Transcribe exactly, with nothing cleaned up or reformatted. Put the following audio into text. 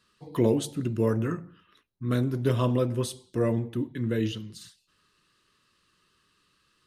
close to the border meant the hamlet was prone to invasions.